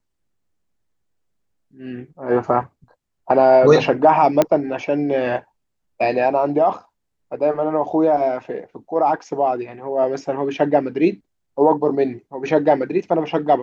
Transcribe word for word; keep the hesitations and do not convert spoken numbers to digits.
امم ايوه فاهم. انا وانت؟ بشجعها عامه عشان آه، يعني انا عندي اخ، فدايما انا واخويا في في الكوره عكس بعض. يعني هو مثلا هو بيشجع مدريد، هو اكبر مني، هو بيشجع مدريد فانا بشجع